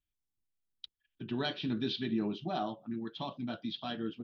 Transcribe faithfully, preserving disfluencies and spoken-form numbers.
the direction of this video as well. I mean, we're talking about these fighters